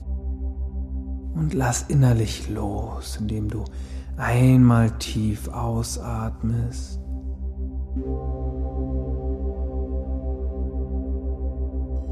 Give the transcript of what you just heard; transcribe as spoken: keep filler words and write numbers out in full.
Und lass innerlich los, indem du einmal tief ausatmest.